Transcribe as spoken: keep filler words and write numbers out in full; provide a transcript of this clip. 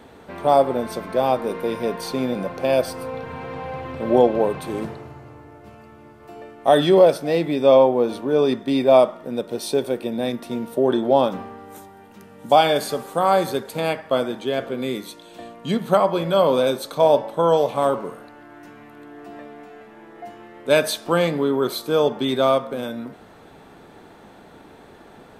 providence of God that they had seen in the past in World War Two. Our U S Navy, though, was really beat up in the Pacific in nineteen forty-one by a surprise attack by the Japanese. You probably know that it's called Pearl Harbor. That spring we were still beat up, and